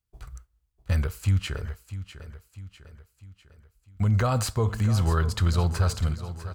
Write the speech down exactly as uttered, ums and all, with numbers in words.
and a future. And a future. And a future. And a future. And a future. When God spoke these words to his Old Testament